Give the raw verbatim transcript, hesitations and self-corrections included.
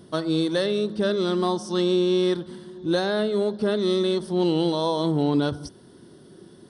وإليك المصير لا يكلف الله نفسا